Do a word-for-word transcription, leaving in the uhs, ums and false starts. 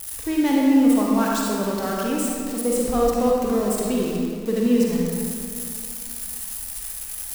Three men in uniform watched the little darkies, as they supposed both the girls to be, with amusement.